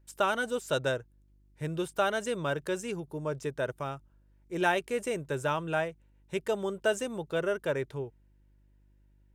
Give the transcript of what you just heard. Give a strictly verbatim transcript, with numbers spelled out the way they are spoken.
पाकिस्तान जो सदर, हिन्दुस्तान जे मर्कज़ी हुकूमत जे तर्फ़ां इलाइक़े जे इंतिज़ाम लाइ हिक मुंतज़िम मुक़रर करे थो।